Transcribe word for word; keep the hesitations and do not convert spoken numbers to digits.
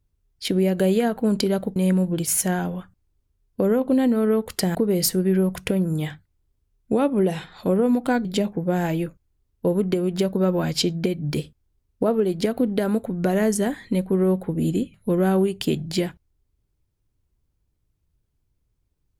Kibuyaga ye akuntira ku n'emu buli ssaawa. Olwokuna n'olwokutaano kuba essuubi lw'okutonnya. Wabula olw'omukaaga ejja kubaayo, obudde bujja kuba bwa kiddedde. Wabula ejja kuddamu ku bbalaza ne ku lwokubiri olwa wiiki ejja.